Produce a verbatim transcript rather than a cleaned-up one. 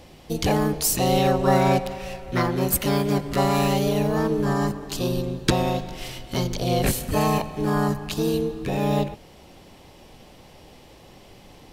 You don't say a word, Mama's gonna buy you a mockingbird. And if that mockingbird